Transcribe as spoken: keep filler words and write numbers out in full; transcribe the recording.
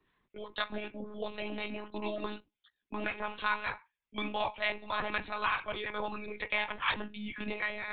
กูจะให้กูวงในในมึงกูรู้มึงมึงไม่ทำทางอ่ะมึงบอกแพลนกูมาให้มันฉลาดกว่านี้ได้ไหมว่ามึงจะแก้ปัญหามันดีขึ้นยังไงฮะ